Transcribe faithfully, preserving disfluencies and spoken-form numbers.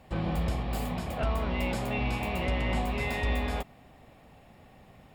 Only me and you.